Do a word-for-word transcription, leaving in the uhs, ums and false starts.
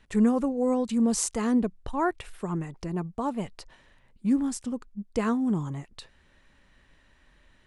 To know the world, you must stand apart from it and above it. You must look down on it.